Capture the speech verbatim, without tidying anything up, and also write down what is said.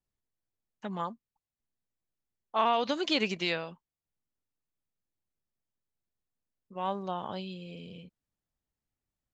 Tamam. Aa, o da mı geri gidiyor? Vallahi ay.